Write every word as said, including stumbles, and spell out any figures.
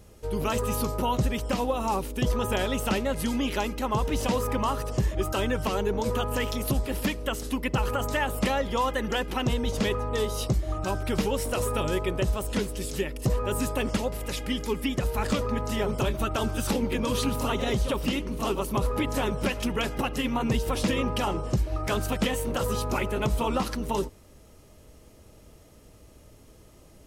Du weißt, ich supporte dich dauerhaft. Ich muss ehrlich sein, als Yumi reinkam, hab ich ausgemacht. Ist deine Wahrnehmung tatsächlich so gefickt, dass du gedacht hast, der ist geil, ja, den Rapper nehm ich mit. Ich hab gewusst, dass da irgendetwas künstlich wirkt. Das ist dein Kopf, der spielt wohl wieder verrückt mit dir. Und dein verdammtes Rumgenuschel feier ich auf jeden Fall. Was macht bitte ein Battle-Rapper, den man nicht verstehen kann? Ganz vergessen, dass ich bei deinem Flow lachen wollte.